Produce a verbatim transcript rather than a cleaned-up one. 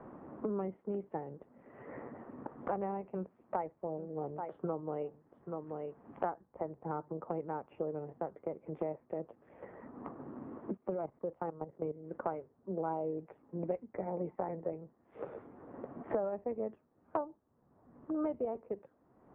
my sneeze sound. I know I can stifle and normally, normally that tends to happen quite naturally when I start to get congested. The rest of the time my sneezing is quite loud and a bit girly sounding. So I figured, oh, maybe I could